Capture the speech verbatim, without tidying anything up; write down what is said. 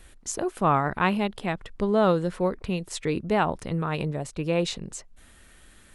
So far, I had kept below the fourteenth Street belt in my investigations.